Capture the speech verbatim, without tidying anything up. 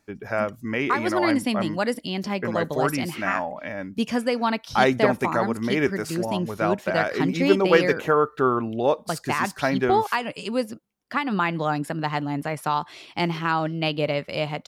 have made. I was you know, wondering I'm, the same I'm thing. What is anti-globalist and how? And because they want to keep I their don't think farms, I would have made it this long without that. And even the way the character looks, like bad he's kind people. Of, I don't, it was kind of mind blowing. Some of the headlines I saw and how negative it had